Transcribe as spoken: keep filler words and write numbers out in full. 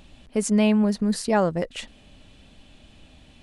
His name was Musyalovich.